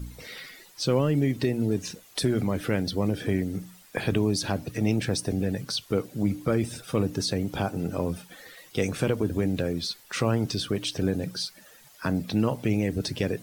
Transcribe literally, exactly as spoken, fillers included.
So I moved in with two of my friends, one of whom had always had an interest in Linux, but we both followed the same pattern of getting fed up with Windows, trying to switch to Linux, and not being able to get it